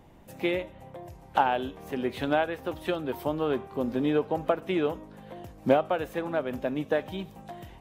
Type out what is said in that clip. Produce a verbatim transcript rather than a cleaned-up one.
que al seleccionar esta opción de fondo de contenido compartido, me va a aparecer una ventanita aquí.